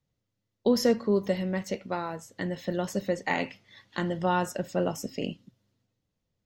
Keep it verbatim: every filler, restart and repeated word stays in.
Also called the Hermetic Vase and the Philosopher's Egg and the Vase of Philosophy.